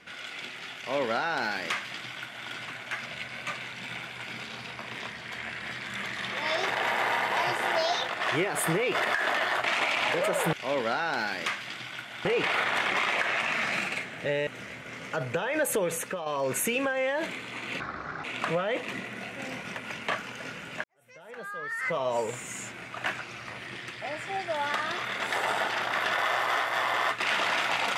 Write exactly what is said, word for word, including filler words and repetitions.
All right. Yeah, snake. That's a snake. All right. Snake. Uh, a dinosaur skull. See, Maya? Right? A dinosaur skull.